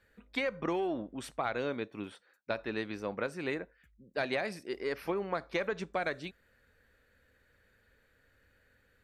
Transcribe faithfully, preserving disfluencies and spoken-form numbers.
quebrou os parâmetros da televisão brasileira. Aliás, foi uma quebra de paradigma